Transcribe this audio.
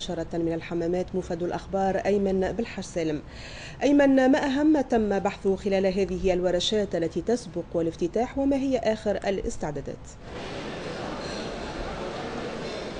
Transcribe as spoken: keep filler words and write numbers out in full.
مباشرة من الحمامات موفد الأخبار أيمن بالحج سالم. أيمن، ما أهم ما تم بحثه خلال هذه الورشات التي تسبق والافتتاح، وما هي آخر الاستعدادات؟